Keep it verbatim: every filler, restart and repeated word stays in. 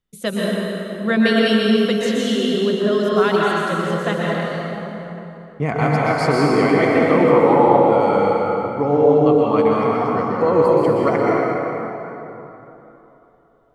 some remaining fatigue with those body systems affected. Yeah, absolutely. I think overall the role of mitochondria, both direct